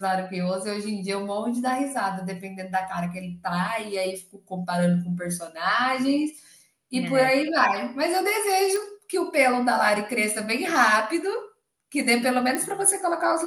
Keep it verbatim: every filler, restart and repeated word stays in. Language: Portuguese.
Varpioso e hoje em dia eu morro de dar risada, dependendo da cara que ele tá, e aí fico comparando com personagens e é. por aí vai. Mas eu desejo que o pelo da Lari cresça bem rápido, que dê pelo menos para você colocar os